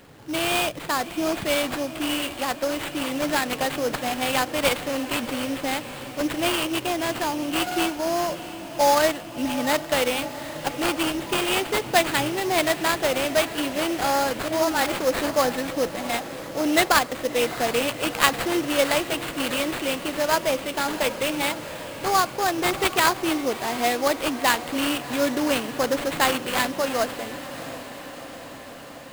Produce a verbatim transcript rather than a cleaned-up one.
अपने साथियों से जो कि या तो इस फील्ड में जाने का सोच रहे हैं या फिर ऐसे उनके ड्रीम्स हैं, उनसे मैं यही कहना चाहूँगी कि वो और मेहनत करें अपने ड्रीम्स के लिए। सिर्फ पढ़ाई में मेहनत ना करें बट इवन जो हमारे सोशल कॉजेज़ होते हैं उनमें पार्टिसिपेट करें। एक एक्चुअल रियल लाइफ एक्सपीरियंस लें कि जब आप ऐसे काम करते हैं तो आपको अंदर से क्या फील होता है, what exactly you are doing for the society and for yourself.